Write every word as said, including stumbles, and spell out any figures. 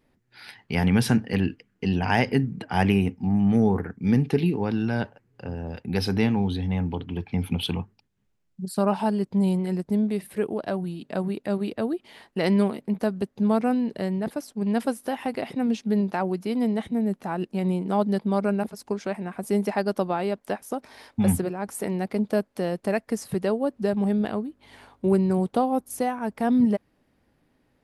يعني مثلا ال- العائد عليه مور منتلي ولا آه، جسديا وذهنيا برضو الاتنين في نفس الوقت؟ بصراحة الاتنين الاتنين بيفرقوا قوي قوي قوي قوي. لانه انت بتمرن النفس، والنفس ده حاجة احنا مش بنتعودين ان احنا نتعل... يعني نقعد نتمرن نفس كل شوية. احنا حاسين دي حاجة طبيعية بتحصل، بس مم. بالعكس انك انت ت- تركز في دوت ده مهم قوي. وانه تقعد ساعة كاملة